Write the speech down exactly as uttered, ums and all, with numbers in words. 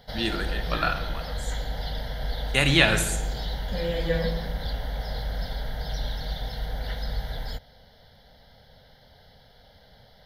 Mierda que con las manos. ¿Qué harías? ¿Qué haría yo?